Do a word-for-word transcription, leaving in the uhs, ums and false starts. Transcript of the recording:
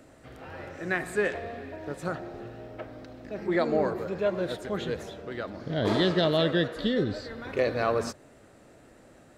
And that's it. That's how. We got more. The deadlifts push it. We got more. Yeah, you guys got a lot of great cues. Okay, now let's.